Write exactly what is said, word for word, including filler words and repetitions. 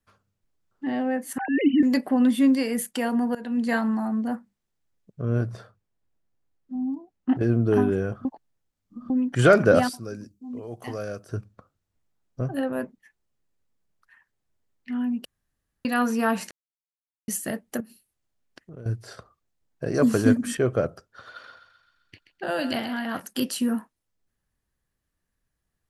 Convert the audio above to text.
Evet, sen de şimdi konuşunca eski anılarım canlandı. Evet. Hı. Benim de öyle ya. Aslında komik Güzel de bir yan. aslında o okul hayatı. Ha? Evet, yani biraz yaşlı hissettim. Evet. Ya yapacak bir şey yok artık. Öyle hayat geçiyor.